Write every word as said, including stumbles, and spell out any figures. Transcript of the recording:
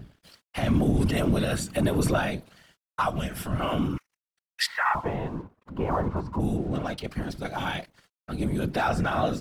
had moved in with us. And it was like, I went from shopping, getting ready for school, and like your parents were like, all right, I'll give you a thousand dollars